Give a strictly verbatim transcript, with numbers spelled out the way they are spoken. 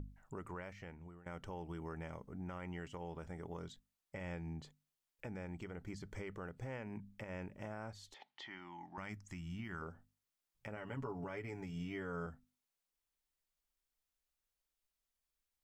regression. We were now told we were now nine years old, I think it was, and and then given a piece of paper and a pen and asked to write the year. And I remember writing the year